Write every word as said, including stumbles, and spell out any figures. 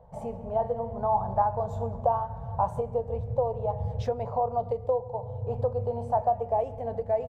Decir, mira, no, anda a consulta, hacete otra historia, yo mejor no te toco, esto que tenés acá te caíste, no te caíste.